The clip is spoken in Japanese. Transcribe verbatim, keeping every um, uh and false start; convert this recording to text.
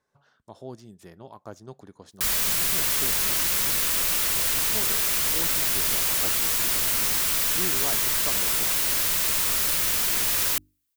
まあ、法人税の赤字の繰り越しの一方で、法人税の赤字の繰り越しにルールはいくつか設けられています。